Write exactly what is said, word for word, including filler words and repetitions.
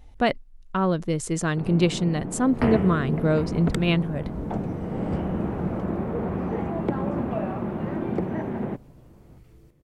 But all of this is on condition that something of mine grows into manhood.